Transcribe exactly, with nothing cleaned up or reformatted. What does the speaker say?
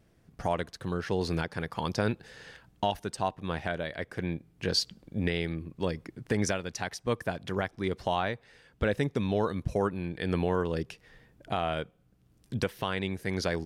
product commercials and that kind of content. Off the top of my head, I, I couldn't just name like things out of the textbook that directly apply. But I think the more important and the more like uh, defining things I